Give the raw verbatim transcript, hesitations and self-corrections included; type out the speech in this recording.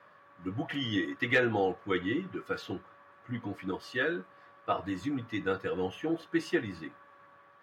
Le bouclier est également employé, de façon plus confidentielle, par des unités d'intervention spécialisées.